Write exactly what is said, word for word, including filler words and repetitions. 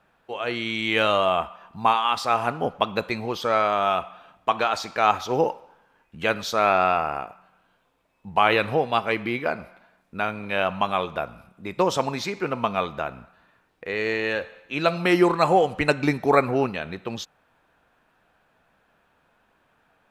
O ay, ah, maaasahan mo pagdating ho sa pag-aasikaso ho diyan sa bayan ho, mga kaibigan, ng ah, Mangaldan. Dito sa munisipyo ng Mangaldan, eh, ilang mayor na ho ang pinaglingkuran ho niyan itong